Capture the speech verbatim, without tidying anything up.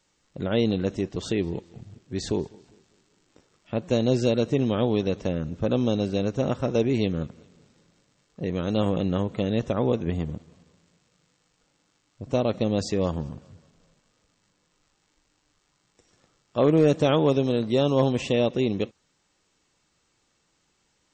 العين التي تصيب بسوء، حتى نزلت المعوذتان، فلما نزلتا أخذ بهما، أي معناه أنه كان يتعوذ بهما وترك ما سواهما. قوله يتعوذ من الجان وهم الشياطين